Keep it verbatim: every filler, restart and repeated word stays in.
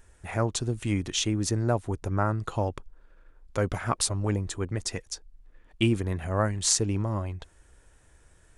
held to the view that she was in love with the man Cobb, though perhaps unwilling to admit it, even in her own silly mind.